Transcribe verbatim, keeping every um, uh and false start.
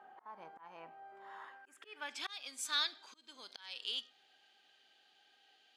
रहता है। इसकी वजह इंसान खुद होता है। एक